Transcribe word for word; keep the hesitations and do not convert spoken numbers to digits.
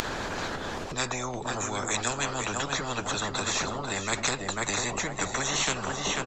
Nadeo envoie énormément de documents de présentation, des maquettes, des études de positionnement.